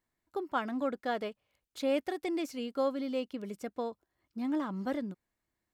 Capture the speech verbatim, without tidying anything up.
ക്കും പണം കൊടുക്കാതെ ക്ഷേത്രത്തിൻറെ ശ്രീകോവിലിലേക്ക് വിളിച്ചപ്പോ ഞങ്ങൾ അമ്പരന്നു.